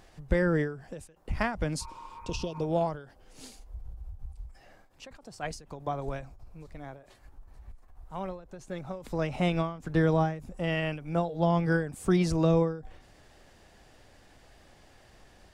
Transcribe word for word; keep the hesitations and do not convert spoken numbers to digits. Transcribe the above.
barrier, if it happens, to shed the water. Check out this icicle, by the way. I'm looking at it. I want to let this thing hopefully hang on for dear life and melt longer and freeze lower.